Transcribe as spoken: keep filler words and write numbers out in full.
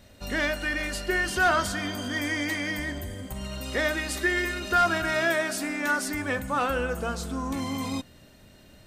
Qué tristeza sin fin, qué distinta Venecia si me faltas tú.